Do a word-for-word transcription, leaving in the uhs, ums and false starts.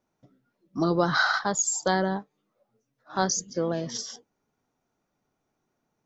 Mu ba Hustler (Hustlers)